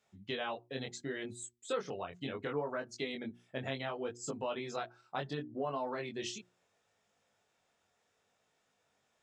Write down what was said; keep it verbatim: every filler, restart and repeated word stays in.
get out and experience social life, you know, go to a Reds game and, and hang out with some buddies. I, I did one already this year.